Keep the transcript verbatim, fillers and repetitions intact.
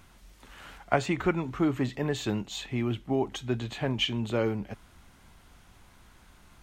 As he couldn't prove his innocence, he was brought to the detention zone.